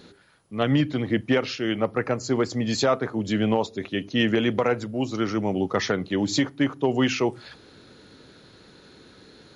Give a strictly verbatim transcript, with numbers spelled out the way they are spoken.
на мітинги перші наприкінці вісімдесятих, у дев'яностих, які вели боротьбу з режимом Лукашенки. Усіх тих, хто вийшов